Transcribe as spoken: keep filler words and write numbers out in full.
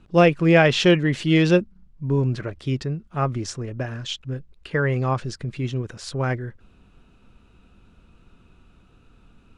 Likely I should refuse it, boomed Rakitin, obviously abashed, but carrying off his confusion with a swagger.